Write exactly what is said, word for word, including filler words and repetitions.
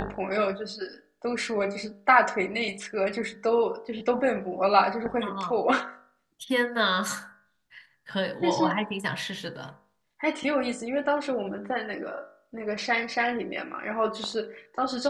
朋友就是都说就是大腿内侧就是都就是都被磨了，就是会很痛。哦，天呐，可以，我我还挺想试试的。还挺有意思，因为当时我们在那个那个山山里面嘛，然后就是当时正